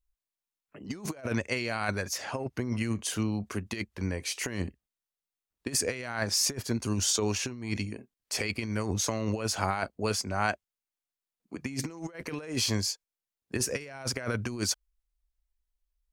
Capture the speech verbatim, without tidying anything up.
You've got an A I that's helping you to predict the next trend. This A I is sifting through social media, taking notes on what's hot, what's not. With these new regulations, this A I's got to do its